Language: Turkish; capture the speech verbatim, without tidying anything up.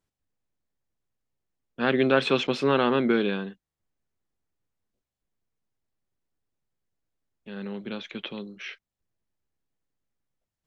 Her gün ders çalışmasına rağmen böyle yani. Yani o biraz kötü olmuş.